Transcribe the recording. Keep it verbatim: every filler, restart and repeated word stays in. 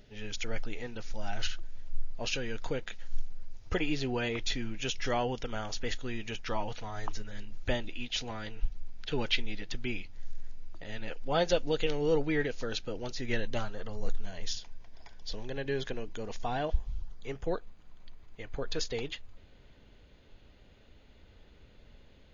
just directly into Flash. I'll show you a quick, pretty easy way to just draw with the mouse. Basically, you just draw with lines and then bend each line to what you need it to be. And it winds up looking a little weird at first, but once you get it done, it'll look nice. So what I'm going to do is going to go to File, Import, Import to Stage.